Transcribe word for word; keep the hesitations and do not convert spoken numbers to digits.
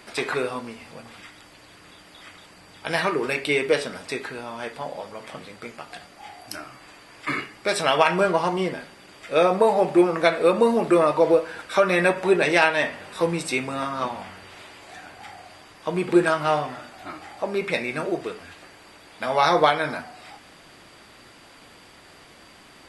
这科เขามีวันนี้อันนี้เขาหลุดในเกย์เป็นสนามเจคือเขาให้พ่อออมแล้วผ่อนจิงปิ้งปักกันเป็นสนามวันเมืองของเขามีน่ะเออเมืองห่มดวงเหมือนกันเออเมืองห่มดวงก็เขาในนักปืนไหนยาเนี่ยเขามีจีเมืองเขาเขามีปืนทางเขาเขามีแผ่นดินทั้งอุบเบิกนะว่าวันนั่นน่ะ